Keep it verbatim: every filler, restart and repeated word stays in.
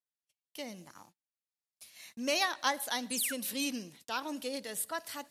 Genau. Mehr als ein bisschen Frieden, darum geht es. Gott hat